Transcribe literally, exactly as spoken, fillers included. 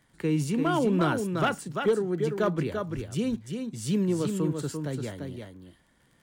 Зима у нас двадцать первого декабря, день, день зимнего, зимнего солнцестояния.